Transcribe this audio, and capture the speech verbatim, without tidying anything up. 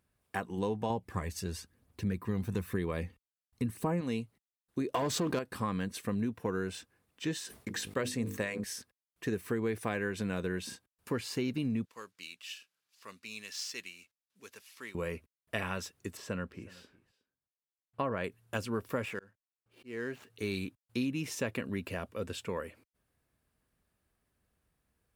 at lowball prices to make room for the freeway. And finally, we also got comments from Newporters just expressing thanks to the Freeway Fighters and others for saving Newport Beach from being a city with a freeway as its centerpiece. All right, as a refresher, here's a eighty-second recap of the story.